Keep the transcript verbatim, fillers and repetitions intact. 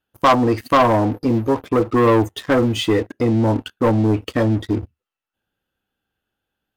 family farm in Butler Grove Township in Montgomery County.